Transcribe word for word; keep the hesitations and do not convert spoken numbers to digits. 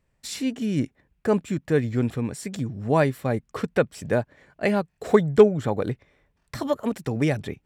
ꯃꯁꯤꯒꯤ ꯀꯝꯄ꯭ꯌꯨꯇꯔ ꯌꯣꯟꯐꯝ ꯑꯁꯤꯒꯤ ꯋꯥꯏ-ꯐꯥꯏ ꯈꯨꯇꯞꯁꯤꯗ ꯑꯩꯍꯥꯛ ꯈꯣꯏꯗꯧ ꯁꯥꯎꯒꯠꯂꯤ꯫ ꯊꯕꯛ ꯑꯃꯠꯇ ꯇꯧꯕ ꯌꯥꯗ꯭ꯔꯦ꯫